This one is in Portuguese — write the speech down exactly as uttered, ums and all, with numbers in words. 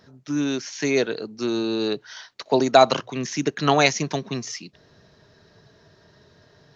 de ser de, de qualidade reconhecida que não é assim tão conhecido.